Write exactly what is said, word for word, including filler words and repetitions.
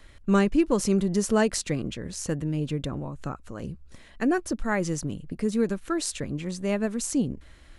"My people seem to dislike strangers," said the major domo thoughtfully. "And that surprises me, because you are the first strangers they have ever seen.